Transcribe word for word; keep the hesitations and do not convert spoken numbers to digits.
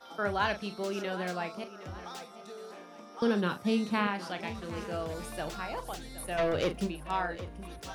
for a lot of people, you know, they're like, hey, you know, when I'm not paying cash, like I can only go so high up on it. So it can be hard. It can be